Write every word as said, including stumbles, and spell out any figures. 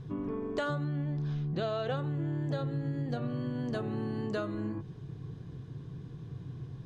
dum da dum dum dum dum dum.